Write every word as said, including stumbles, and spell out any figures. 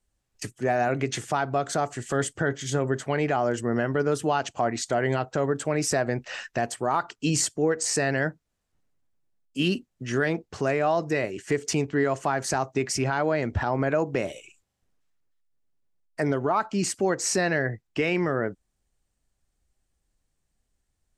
That'll get you five bucks off your first purchase over twenty dollars. Remember those watch parties starting October twenty-seventh. That's Rock Esports Center. Eat, drink, play all day. fifteen three oh five South Dixie Highway in Palmetto Bay. And the Rock Esports Center Gamer